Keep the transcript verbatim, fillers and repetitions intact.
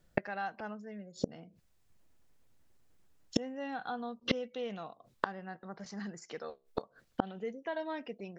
だから楽しみですね。全然あの PayPay のあれな私なんですけど、あのデジタルマーケティン